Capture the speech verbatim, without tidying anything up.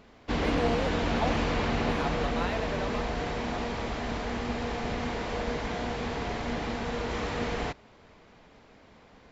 ไม่รู้เขาไปหาผลไม้อะไรไปแล้วมั้ง